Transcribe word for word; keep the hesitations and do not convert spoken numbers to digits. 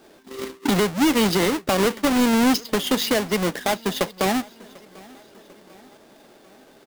Il est dirigé par le Premier ministre social-démocrate sortant,